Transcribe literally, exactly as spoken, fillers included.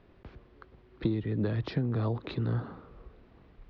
передача галкина